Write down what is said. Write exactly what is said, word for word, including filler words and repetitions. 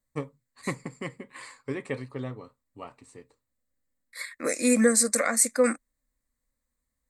Oye, qué rico el agua. Guau, qué sed. Y nosotros así como,